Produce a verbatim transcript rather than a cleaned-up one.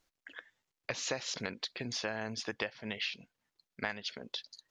Assessment concerns the definition, management,